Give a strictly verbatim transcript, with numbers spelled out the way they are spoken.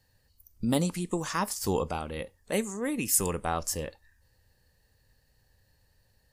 Many people have thought about it. They've really thought about it.